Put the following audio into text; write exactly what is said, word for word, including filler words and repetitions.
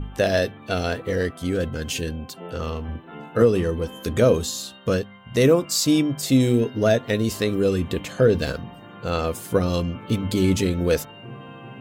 that uh, Eric, you had mentioned um, earlier with the ghosts, but they don't seem to let anything really deter them uh, from engaging with